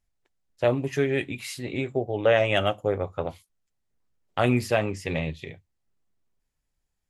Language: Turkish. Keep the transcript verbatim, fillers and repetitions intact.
Sen bu çocuğu ikisini ilkokulda yan yana koy bakalım. Hangisi hangisine yazıyor?